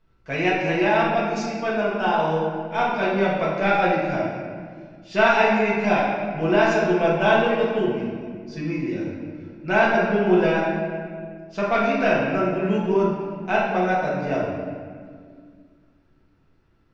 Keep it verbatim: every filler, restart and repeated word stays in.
Kaya't hayaang pag-isipan ng tao ang kanyang pagkakalikha. Siya ay nilikha mula sa dumadaloy na tubig, similya, na nagmumula sa pagitan ng gulugod at mga tadyaw.